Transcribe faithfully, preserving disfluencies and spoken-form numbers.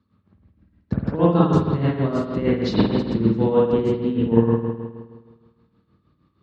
The program's name was then changed to Walt Disney World.